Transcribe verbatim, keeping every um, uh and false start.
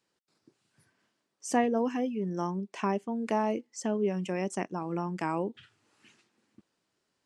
細佬喺元朗泰豐街收養左一隻流浪狗